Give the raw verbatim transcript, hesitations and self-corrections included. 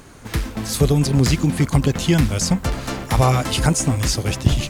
Das würde unsere Musik irgendwie komplettieren, weißt du? Aber ich kann es noch nicht so richtig. Ich